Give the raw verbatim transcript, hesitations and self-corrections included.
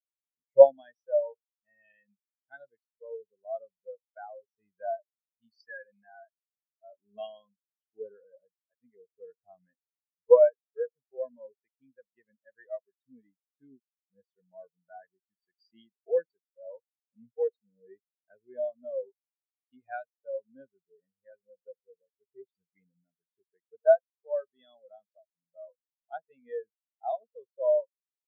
control myself and kind of expose a lot of the fallacies that he said in that uh, long Twitter, I think it was Twitter comment. But first and foremost, the Kings have given every opportunity to Mister Marvin Bagley to succeed or to fail. And unfortunately, as we all know, he has failed miserably, and he hasn't lived up to those expectations of being the number two pick. But that's far beyond what I'm talking about. My thing is, I also saw